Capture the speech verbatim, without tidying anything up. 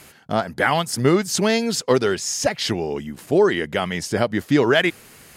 uh, and balanced mood swings, or there's sexual euphoria gummies to help you feel ready.